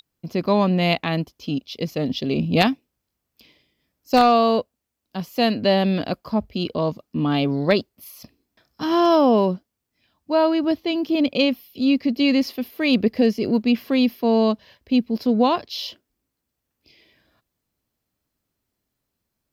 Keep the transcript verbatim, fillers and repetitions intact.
to go on there and teach, essentially. Yeah. So I sent them a copy of my rates. Oh, well, we were thinking if you could do this for free because it would be free for people to watch.